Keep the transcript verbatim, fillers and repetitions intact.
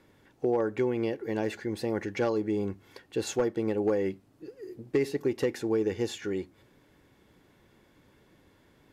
or doing it in ice cream sandwich or jelly bean, just swiping it away basically takes away the history.